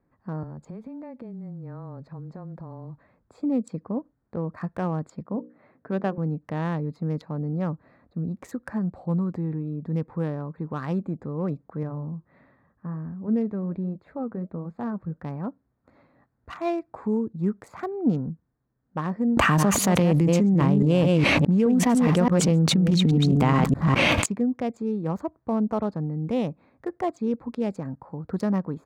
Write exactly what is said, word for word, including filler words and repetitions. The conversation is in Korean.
어, 제 생각에는요, 점점 더 친해지고 또 가까워지고 그러다 보니까 요즘에 저는요, 좀 익숙한 번호들이 눈에 보여요. 그리고 아이디도 있고요. 아, 오늘도 우리 추억을 또 쌓아볼까요? 팔구육삼 님. 마흔다섯 살의 늦은 나이에 미용사 자격증 준비 중입니다. 지금까지 여섯 번 떨어졌는데 끝까지 포기하지 않고 도전하고 있어요.